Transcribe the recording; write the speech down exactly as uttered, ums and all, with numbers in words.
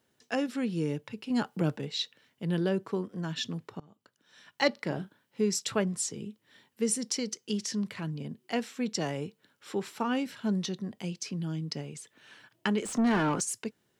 over a year picking up rubbish in a local national park. Edgar, who's twenty, visited Eaton Canyon every day for five hundred eighty-nine days, and it's now